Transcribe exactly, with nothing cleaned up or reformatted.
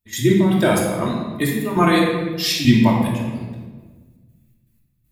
Și din partea asta este inflamare și din partea cealaltă.